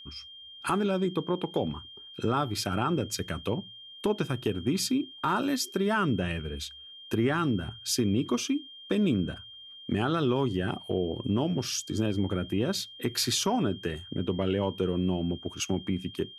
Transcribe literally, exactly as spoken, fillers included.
Αν δηλαδή το πρώτο κόμμα λάβει σαράντα τοις εκατό, τότε θα κερδίσει άλλες τριάντα έδρες. τριάντα συν είκοσι, πενήντα. Με άλλα λόγια, ο νόμος της Νέας Δημοκρατίας εξισώνεται με τον παλαιότερο νόμο που χρησιμοποιήθηκε